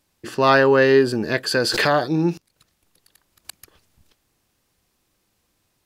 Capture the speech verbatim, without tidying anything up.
flyaways and excess cotton.